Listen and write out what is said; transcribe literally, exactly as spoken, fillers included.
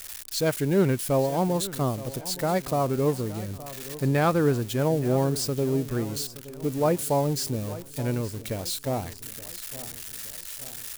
This afternoon it fell almost calm, but the sky clouded over again, and now there is a gentle, warm, southerly breeze, with light falling snow and an overcast sky.